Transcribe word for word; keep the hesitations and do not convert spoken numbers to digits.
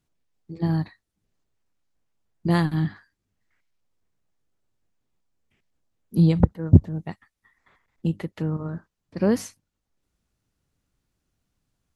Benar. Nah, iya betul betul Kak. Itu tuh. Terus